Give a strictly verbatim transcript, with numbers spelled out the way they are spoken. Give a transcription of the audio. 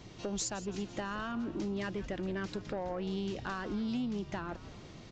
responsabilità mi ha determinato poi a limitare